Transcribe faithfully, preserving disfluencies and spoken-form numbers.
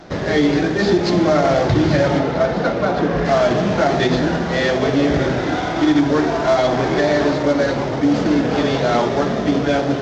Hey, in addition to uh, rehab, uh, talk about your uh, youth foundation and whether you get any work uh, with that, as well as do you see any uh, work being done with